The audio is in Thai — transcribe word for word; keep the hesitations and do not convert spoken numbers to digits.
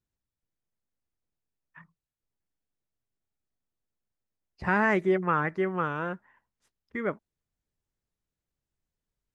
ใช่เกมหมาเกมหมาคือแบบ